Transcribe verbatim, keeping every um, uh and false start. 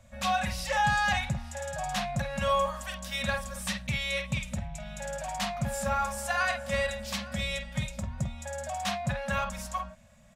Southside getting trippy.